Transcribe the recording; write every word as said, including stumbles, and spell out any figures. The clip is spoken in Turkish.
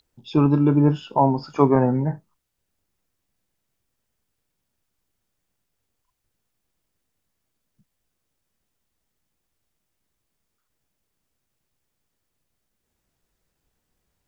Sürdürülebilir olması çok önemli.